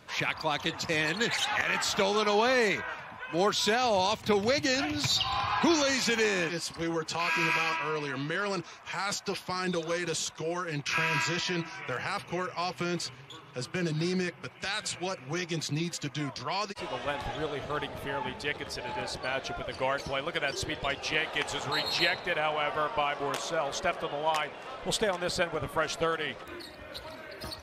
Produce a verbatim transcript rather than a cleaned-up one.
Shot clock at ten, and it's stolen away. Morsell off to Wiggins, who lays it in. As we were talking about earlier, Maryland has to find a way to score in transition. Their half-court offense has been anemic, but that's what Wiggins needs to do. Draw the, the length, really hurting Fairleigh Dickinson in this matchup with the guard play. Look at that speed by Jenkins, is rejected, however, by Morsell. Step to the line. We'll stay on this end with a fresh thirty.